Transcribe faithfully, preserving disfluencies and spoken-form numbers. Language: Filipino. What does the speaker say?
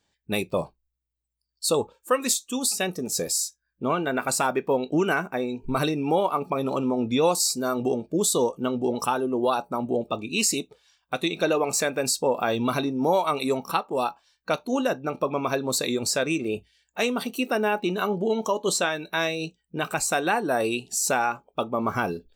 na ito. So, from these two sentences, no, na nakasabi pong una ay mahalin mo ang Panginoon mong Diyos ng buong puso, ng buong kaluluwa at ng buong pag-iisip. At yung ikalawang sentence po ay mahalin mo ang iyong kapwa katulad ng pagmamahal mo sa iyong sarili, ay makikita natin na ang buong kautusan ay nakasalalay sa pagmamahal.